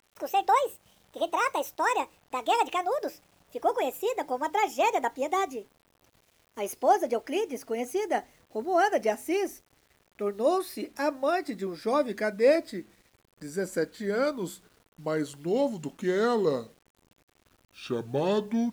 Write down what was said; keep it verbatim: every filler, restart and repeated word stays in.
Dos Sertões, que retrata a história da Guerra de Canudos, ficou conhecida como a Tragédia da Piedade. A esposa de Euclides, conhecida como Ana de Assis, tornou-se amante de um jovem cadete, dezessete anos, mais novo do que ela, chamado